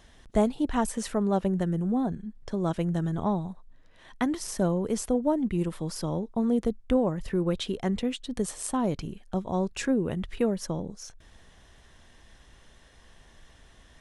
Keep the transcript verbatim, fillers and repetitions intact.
Then he passes from loving them in one to loving them in all. And so is the one beautiful soul only the door through which he enters to the society of all true and pure souls.